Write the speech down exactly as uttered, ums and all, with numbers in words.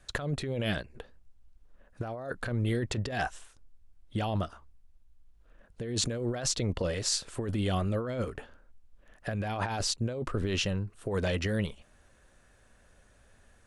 has come to an end. Thou art come near to death, Yama. There is no resting place for thee on the road, and thou hast no provision for thy journey.